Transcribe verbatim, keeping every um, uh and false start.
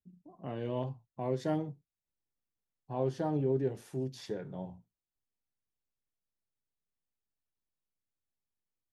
哎呦，好像好像有点肤浅哦。